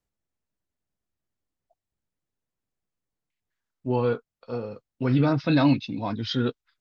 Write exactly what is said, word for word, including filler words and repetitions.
我呃，我一般分两种情况，就是